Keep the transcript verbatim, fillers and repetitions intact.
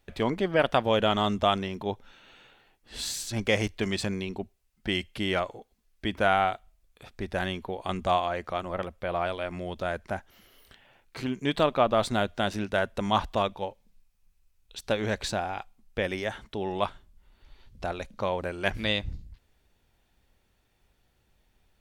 että jonkin verran voidaan antaa niin kuin sen kehittymisen niin kuin piikkiin ja pitää, pitää niin kuin antaa aikaa nuorelle pelaajalle ja muuta, että kyllä nyt alkaa taas näyttää siltä, että mahtaako sitä yhdeksää peliä tulla tälle kaudelle. Niin.